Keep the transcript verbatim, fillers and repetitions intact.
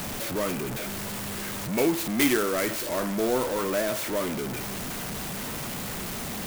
rounded. Most meteorites are more or less rounded.